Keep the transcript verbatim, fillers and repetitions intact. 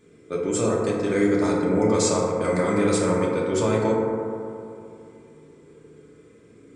La T U S A raketilöögiga taheti muuhulgas saata Pyongyangi lennuraket, et U S A ei ko-